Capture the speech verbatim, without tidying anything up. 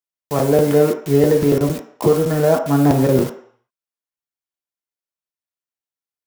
வள்ளல்கள் ஏழு பேரும் குறுநில மன்னர்கள்.